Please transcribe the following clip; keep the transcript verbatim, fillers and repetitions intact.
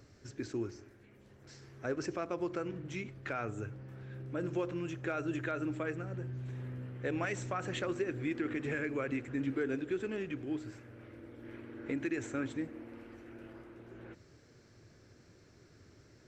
as pessoas. Aí você fala para votar no de casa, mas não vota no de casa, o de casa não faz nada. É mais fácil achar o Zé Vitor, que é de Araguari, aqui dentro de Uberlândia, do que o seu Nenê de Bolsas. É interessante, né?